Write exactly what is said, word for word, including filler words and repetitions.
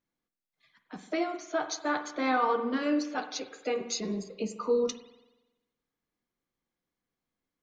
A field such that there are no such extensions is called